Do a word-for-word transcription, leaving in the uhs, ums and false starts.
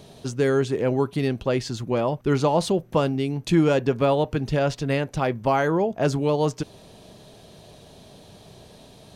There's uh, working in place as well. There's also funding to uh, develop and test an antiviral as well as